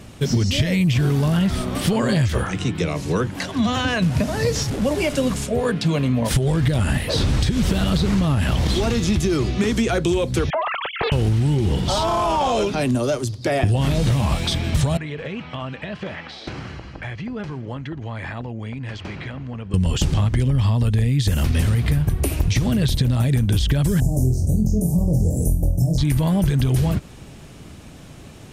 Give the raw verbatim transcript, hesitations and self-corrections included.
It would change your life forever. I can't get off work. Come on, guys. What do we have to look forward to anymore? Four guys, two thousand miles. What did you do? Maybe I blew up their... Oh, rules. Oh, I know. That was bad. Wild Hogs, Friday at eight on F X. Have you ever wondered why Halloween has become one of the most popular holidays in America? Join us tonight and discover how this ancient holiday has evolved into what